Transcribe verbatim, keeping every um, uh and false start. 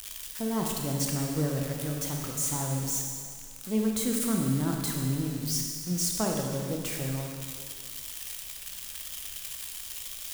I laughed against my will at her ill-tempered sallies. They were too funny not to amuse, in spite of their vitriol.